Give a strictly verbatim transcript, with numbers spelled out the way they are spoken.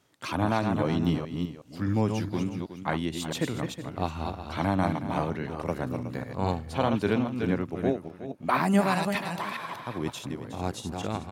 가난한 여인이 굶어 죽은 아이의 시체를 아하. 가난한 마을을 돌아다녔는데 어. 사람들은 그녀를 보고 마녀가 나타났다 하고 외치네요. 아 진짜?